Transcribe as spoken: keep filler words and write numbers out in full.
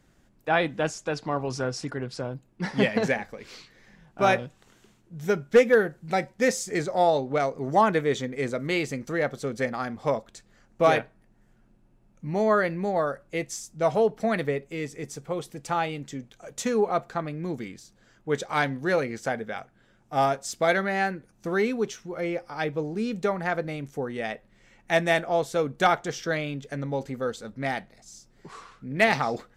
I that's that's Marvel's uh, secretive side. Yeah, exactly. But uh, the bigger, like, this is all, well, WandaVision is amazing. Three episodes in, I'm hooked. But yeah. more and more, it's the whole point of it is it's supposed to tie into two upcoming movies, which I'm really excited about. Uh, Spider-Man three, which we, I believe don't have a name for yet. And then also Doctor Strange and the Multiverse of Madness. Now,